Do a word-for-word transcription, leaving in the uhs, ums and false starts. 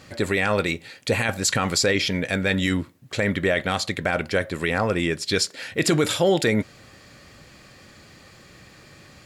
objective reality to have this conversation, and then you claim to be agnostic about objective reality. It's just, it's a withholding.